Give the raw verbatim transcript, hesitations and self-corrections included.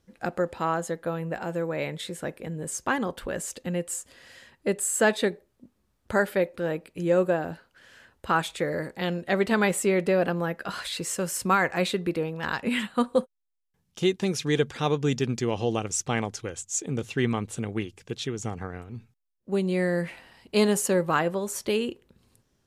upper paws are going the other way, and she's like in this spinal twist, and it's it's such a perfect like yoga posture. And every time I see her do it, I'm like, oh, she's so smart. I should be doing that, you know? Kate thinks Rita probably didn't do a whole lot of spinal twists in the three months and a week that she was on her own. When you're in a survival state,